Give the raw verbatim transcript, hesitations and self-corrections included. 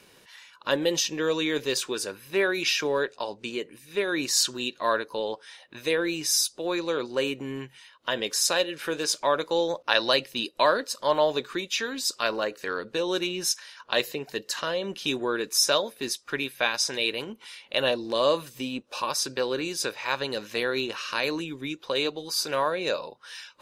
I mentioned earlier this was a very short, albeit very sweet article, very spoiler-laden. I'm excited for this article. I like the art on all the creatures. I like their abilities. I think the time keyword itself is pretty fascinating, and I love the possibilities of having a very highly replayable scenario.